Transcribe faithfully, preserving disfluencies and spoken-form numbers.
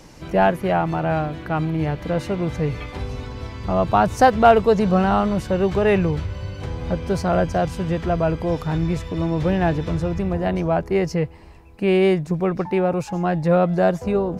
ત્યારથી આ મારા કામની યાત્રા શરૂ થઈ। આવા પાંચ સાત બાળકોથી ભણાવવાનું શરૂ કરેલું। આજ તો સાડા ચારસો જેટલા બાળકો ખાનગી સ્કૂલોમાં ભણ્યા છે। પણ સૌથી મજાની વાત એ છે કે ઝૂંપડપટ્ટીવાળો સમાજ જવાબદાર થયો,